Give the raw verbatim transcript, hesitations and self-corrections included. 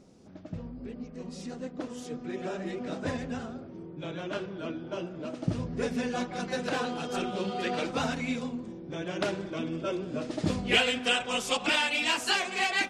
Penitencia de corse, plegaria y cadena, la la la la la la, desde la catedral hasta el Monte Calvario, la la la la la la, y al entrar por soplar y la sangre me